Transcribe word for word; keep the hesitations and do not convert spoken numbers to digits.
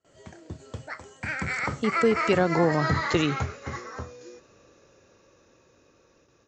ип пирогова три